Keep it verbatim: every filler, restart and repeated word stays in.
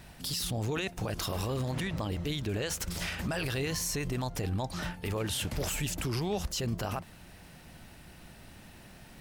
qui sont volés pour être revendus dans les pays de l'Est. Malgré ces démantèlements, les vols se poursuivent toujours, tiennent à rappeler